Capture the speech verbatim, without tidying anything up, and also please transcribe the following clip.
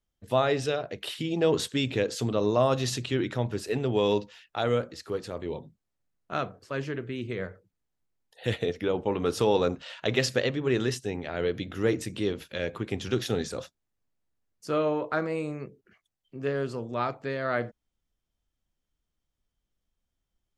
advisor, a keynote speaker at some of the largest security conferences in the world. Ira, it's great to have you on. Uh, pleasure to be here. No problem at all. And I guess for everybody listening, Ira, it'd be great to give a quick introduction on yourself. So, I mean, there's a lot there. I've